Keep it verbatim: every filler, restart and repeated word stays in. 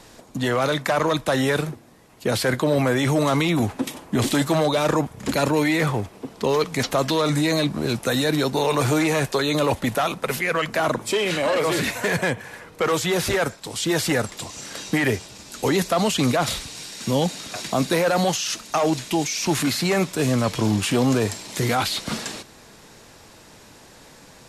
llevar el carro al taller que hacer como me dijo un amigo. Yo estoy como carro, carro viejo. Todo el que está todo el día en el, el taller, yo todos los días estoy en el hospital, prefiero el carro. Sí, mejor pero sí. sí. Pero sí es cierto, sí es cierto. Mire, hoy estamos sin gas, ¿no? Antes éramos autosuficientes en la producción de, de gas.